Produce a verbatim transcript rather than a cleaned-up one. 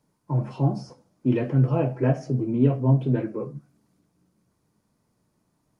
En France, il atteindra la place des meilleures ventes d'albums.